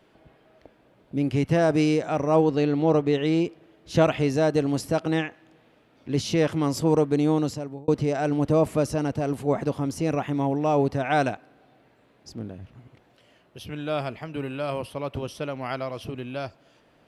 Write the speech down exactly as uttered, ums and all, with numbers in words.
من كتاب الروض المربع شرح زاد المستقنع للشيخ منصور بن يونس البهوتي المتوفى سنة ألف وواحد وخمسين رحمه الله تعالى. بسم الله الرحمن الرحيم. بسم الله، الحمد لله والصلاة والسلام على رسول الله